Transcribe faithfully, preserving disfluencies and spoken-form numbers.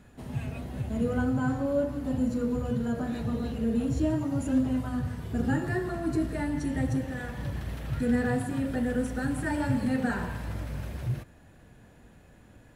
Dari ulang tahun ke tujuh puluh delapan Republik Indonesia mengusung tema Perbankan Mewujudkan Cita-Cita Generasi Penerus Bangsa yang Hebat.